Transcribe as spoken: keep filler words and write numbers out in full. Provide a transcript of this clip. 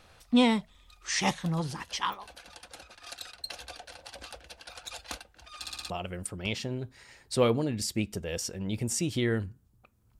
Mě všechno začalo. A lot of information, so I wanted to speak to this, and you can see here